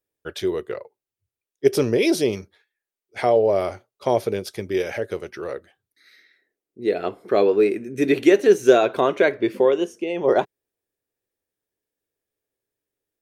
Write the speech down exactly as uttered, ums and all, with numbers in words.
or two ago. It's amazing how uh, confidence can be a heck of a drug. Yeah, probably. Did he get his uh, contract before this game or?